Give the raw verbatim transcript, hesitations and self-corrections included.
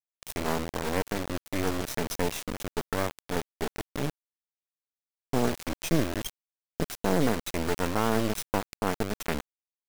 on wherever you feel the sensations of the breath most vividly, or if you choose, experimenting with allowing the spotlight of attention